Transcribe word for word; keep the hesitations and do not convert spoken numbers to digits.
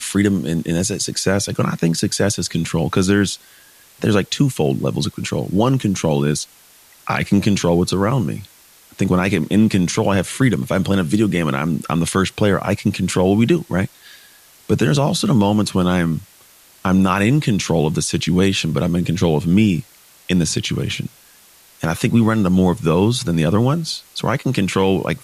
freedom and, and is that success? Like, I think success is control, because there's there's like twofold levels of control. One control is I can control what's around me. I think when I get in control, I have freedom. If I'm playing a video game and I'm I'm the first player, I can control what we do, right? But there's also the moments when I'm I'm not in control of the situation, but I'm in control of me in the situation. And I think we run into more of those than the other ones. So I can control, like,